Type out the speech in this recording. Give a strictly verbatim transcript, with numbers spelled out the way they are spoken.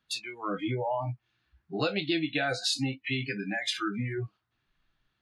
to do a review on. Let me give you guys a sneak peek of the next review.